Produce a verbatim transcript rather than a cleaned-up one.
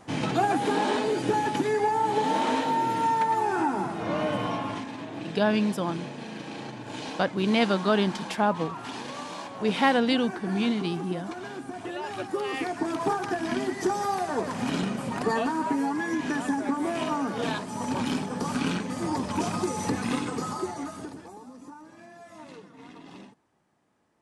Goings on. But we never got into trouble. We had a little community here.